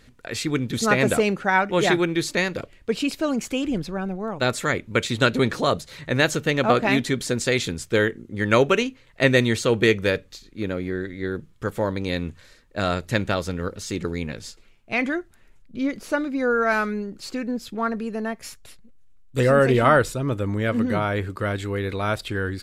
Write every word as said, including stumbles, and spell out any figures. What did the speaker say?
She wouldn't do stand-up. Not the same crowd? Well, yeah. She wouldn't do stand-up. But she's filling stadiums around the world. That's right. But she's not doing clubs. And that's the thing about okay. YouTube sensations. They're, you're nobody, and then you're so big that, you know, you're you're performing in uh, ten thousand seat arenas. Andrew, you, some of your um, students want to be the next... They already are, some of them. We have mm-hmm. a guy who graduated last year. He's